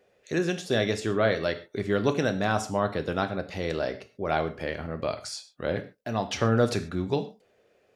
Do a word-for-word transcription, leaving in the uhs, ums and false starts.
It is interesting. I guess you're right. Like if you're looking at mass market, they're not going to pay like what I would pay a hundred bucks, right? An alternative to Google